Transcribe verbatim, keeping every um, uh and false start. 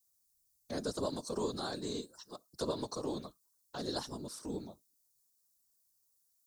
يعني ده طبق مكرونة عليه لحمة، طبق مكرونة عليه لحمة مفرومة